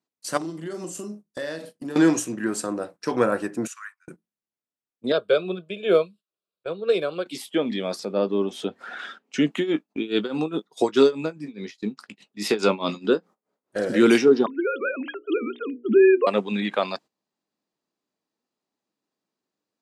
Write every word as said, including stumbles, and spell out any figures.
Sen bunu biliyor musun? Eğer inanıyor musun biliyorsan da? Çok merak ettiğim bir soruydu dedim. Ya ben bunu biliyorum. Ben buna inanmak istiyorum diyeyim aslında daha doğrusu. Çünkü e, ben bunu hocalarımdan dinlemiştim lise zamanında. Evet. Biyoloji hocam bana bunu ilk anlattı.